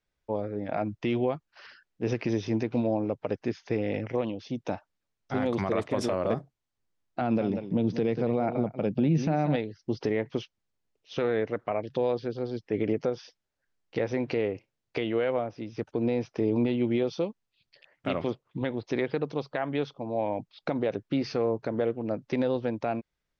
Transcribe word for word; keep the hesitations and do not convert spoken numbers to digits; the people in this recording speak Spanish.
o eh, antigua, de esa que se siente como la pared este, roñosita. Entonces Ah, me como gustaría que rasposa, la pared, ¿verdad? ándale, me gustaría dejar la, la pared lisa, me gustaría pues sobre- reparar todas esas este, grietas que hacen que, que llueva si se pone este, un día lluvioso. Y Claro. pues me gustaría hacer otros cambios como pues, cambiar el piso, cambiar alguna, tiene dos ventanas.